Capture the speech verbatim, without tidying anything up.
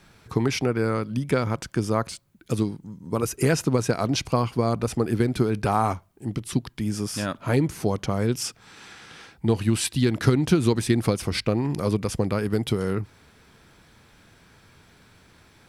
Commissioner der Liga hat gesagt, also war das Erste, was er ansprach, war, dass man eventuell da in Bezug dieses ja. Heimvorteils noch justieren könnte. So habe ich es jedenfalls verstanden. Also, dass man da eventuell